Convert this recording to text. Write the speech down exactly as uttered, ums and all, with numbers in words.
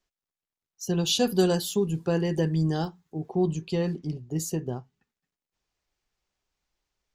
C'est le chef de l'assaut du palais d'Amina au cours duquel il décéda.